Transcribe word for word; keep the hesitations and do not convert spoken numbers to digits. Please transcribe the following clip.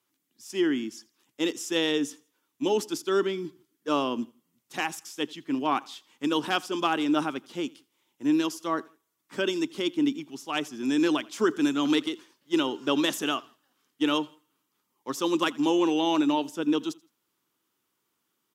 series, and it says most disturbing um, tasks that you can watch. And they'll have somebody, and they'll have a cake, and then they'll start cutting the cake into equal slices, and then they're like tripping, and they'll make it, you know, they'll mess it up, you know. Or someone's like mowing a lawn, and all of a sudden they'll just